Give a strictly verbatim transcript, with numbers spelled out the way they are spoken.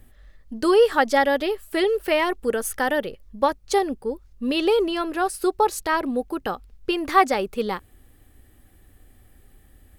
ଦୁଇହଜାରରେ Filmfare ପୁରସ୍କାରରେ ବଚ୍ଚନ୍‌ଙ୍କୁ 'ମିଲେନିୟମ୍‌ର superstar' ମୁକୁଟ ପିନ୍ଧାଯାଇଥିଲା ।